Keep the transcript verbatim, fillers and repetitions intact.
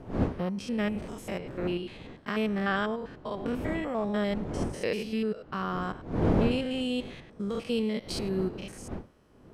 ninety-nine percent agree. I now open enrollment. So if you are really looking to